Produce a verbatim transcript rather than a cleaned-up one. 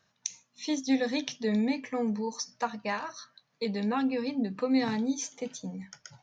Fils d'Ulrich de Mecklembourg-Stargard et de Marguerite de Poméranie-Stettin.